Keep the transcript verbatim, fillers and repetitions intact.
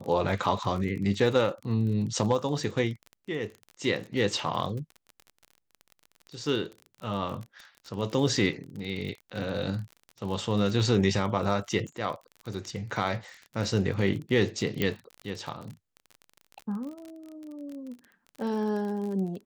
我来考考你，你觉得嗯，什么东西会越剪越长？就是呃，什么东西你呃怎么说呢？就是你想把它剪掉或者剪开，但是你会越剪越越长。哦，呃，你